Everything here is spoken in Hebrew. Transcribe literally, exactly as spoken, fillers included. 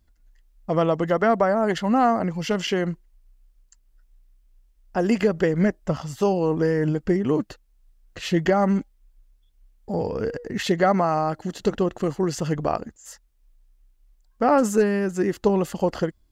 אבל לגבי הבעיה הראשונה, אני חושב שהליגה באמת תחזור לפעילות, כשגם, או, שגם הקבוצות הגדולות כבר יוכלו לשחק בארץ. ואז זה יפתור לפחות חלק